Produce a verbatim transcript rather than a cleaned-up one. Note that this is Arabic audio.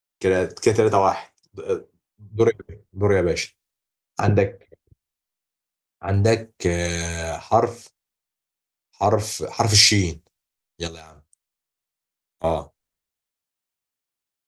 كده كده تلاتة واحد. د دورك دوري يا باشا. عندك عندك آآ حرف حرف حرف الشين. يالّا يا عم. آه.